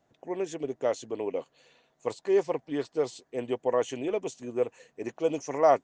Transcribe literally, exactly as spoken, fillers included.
kroniese medikasie benodig. Verskeie verpleegsters en die operasionele bestuurder het die kliniek verlaat.